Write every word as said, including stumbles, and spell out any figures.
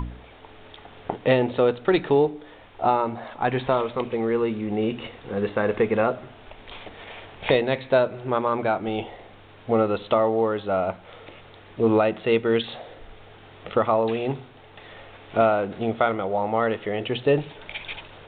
And so it's pretty cool. Um, I just thought it was something really unique, and I decided to pick it up. Okay, next up, my mom got me one of the Star Wars uh, little lightsabers for Halloween. Uh, you can find them at Walmart if you're interested.